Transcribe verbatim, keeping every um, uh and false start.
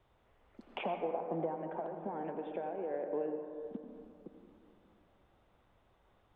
travelled up and down the coastline of Australia. It was